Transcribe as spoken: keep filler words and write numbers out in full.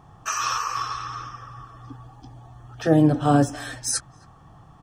During the pause,